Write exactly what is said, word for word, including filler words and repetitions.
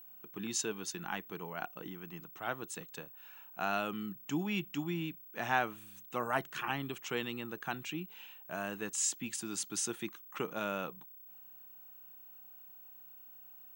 the police service in I P I D or even in the private sector, um, do we do we have the right kind of training in the country uh, that speaks to the specific uh,